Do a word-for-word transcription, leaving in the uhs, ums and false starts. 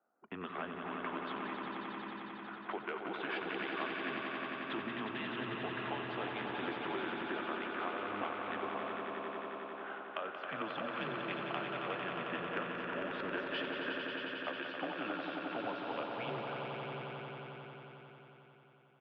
in Rheinkultur zu leben. Von der russischen Emigrantin zur Millionärin und Vorzeigeintellektuellen der radikalen Marktliberalen. Als Philosophin in einer Reihe mit den ganz Großen der Geschichte, Aristoteles, Thomas von Aquin,